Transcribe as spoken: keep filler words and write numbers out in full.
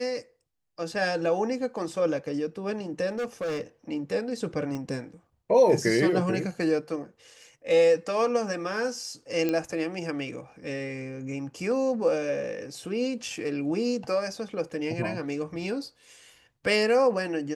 o sea, la única consola que yo tuve Nintendo fue Nintendo y Super Nintendo. Oh, ok, Esas son las ok. únicas que yo tuve. Eh, todos los demás eh, las tenían mis amigos. Eh, GameCube, eh, Switch, el Wii, todos esos los tenían, eran Ajá. amigos míos. Pero bueno, yo